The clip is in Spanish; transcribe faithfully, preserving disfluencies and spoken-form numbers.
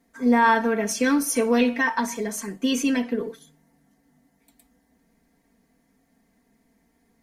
La adoración se vuelca hacia la Santísima Cruz.